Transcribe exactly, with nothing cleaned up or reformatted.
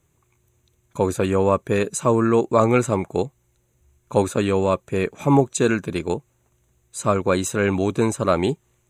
거기서 여호와 앞에 사울로 왕을 삼고 거기서 여호와 앞에 화목제를 드리고 사울과 이스라엘 모든 사람이